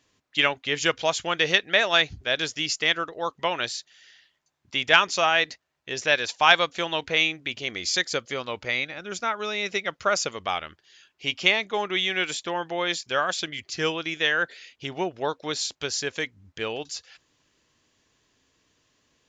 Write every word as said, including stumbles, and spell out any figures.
you know, gives you a plus one to hit melee. That is the standard orc bonus. The downside is that his five up Feel No Pain became a six up Feel No Pain, and there's not really anything impressive about him. He can go into a unit of Storm Boys. There are some utility there. He will work with specific builds.